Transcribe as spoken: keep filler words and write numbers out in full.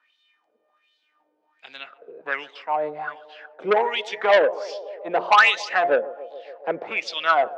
And then they were crying out, "Glory to God in the highest heaven, and peace on earth